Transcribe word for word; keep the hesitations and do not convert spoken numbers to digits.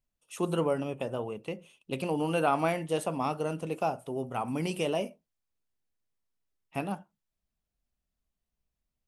शूद्र वर्ण में पैदा हुए थे, लेकिन उन्होंने रामायण जैसा महाग्रंथ लिखा तो वो ब्राह्मणी कहलाए, है ना।